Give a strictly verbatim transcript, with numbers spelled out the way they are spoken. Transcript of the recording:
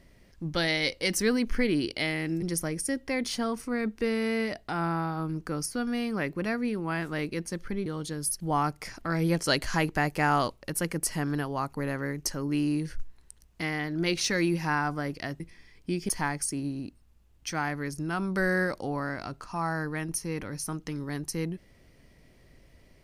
But it's really pretty, and just like sit there, chill for a bit, um, go swimming, like whatever you want. Like it's a pretty, you'll just walk, or you have to like hike back out. It's like a ten minute walk or whatever to leave. And make sure you have like a, you can taxi driver's number or a car rented or something rented.